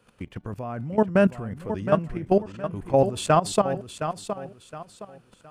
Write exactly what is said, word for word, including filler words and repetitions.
to provide more mentoring for the young people who call the South Side.